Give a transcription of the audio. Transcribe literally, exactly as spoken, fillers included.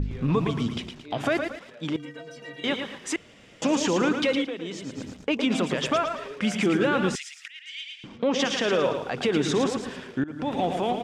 Moby Dick. En fait, il est c'est sur le cannibalisme et qui ne s'en cache pas puisque l'un de ses on cherche alors à quelle sauce le pauvre enfant